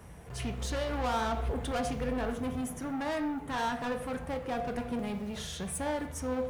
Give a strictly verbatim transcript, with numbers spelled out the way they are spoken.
Ćwiczyła, uczyła się gry na różnych instrumentach, ale fortepian to takie najbliższe sercu.